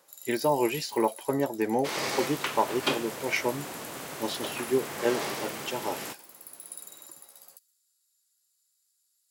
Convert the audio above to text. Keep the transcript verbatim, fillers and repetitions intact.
Ils enregistrent leur première démo, produite par Ricardo Pachón dans son studio El Jarraf.